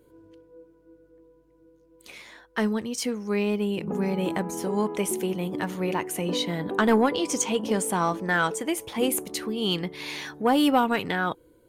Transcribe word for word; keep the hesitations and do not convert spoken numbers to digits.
I want you to really, really absorb this feeling of relaxation. And I want you to take yourself now to this place between where you are right now